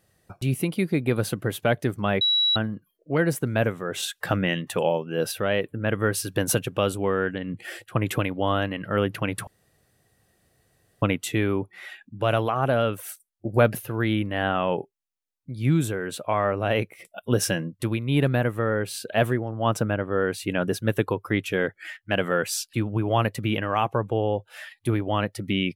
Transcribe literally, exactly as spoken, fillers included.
Do you think you could give us a perspective, Mike, on where does the metaverse come into all of this, right? The metaverse has been such a buzzword in twenty twenty-one and early twenty twenty-two, but a lot of Web three now users are like, listen, do we need a metaverse? Everyone wants a metaverse, you know, this mythical creature metaverse. Do we want it to be interoperable? Do we want it to be